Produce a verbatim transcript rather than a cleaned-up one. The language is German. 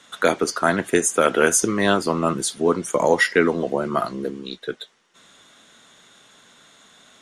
gab es keine feste Adresse mehr, sondern es wurden für Ausstellungen Räume angemietet.